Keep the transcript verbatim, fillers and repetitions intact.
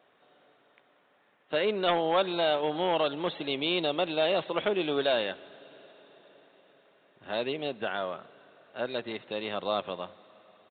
فإنه ولى أمور المسلمين من لا يصلح للولاية. هذه من الدعاوى التي يفتريها الرافضة.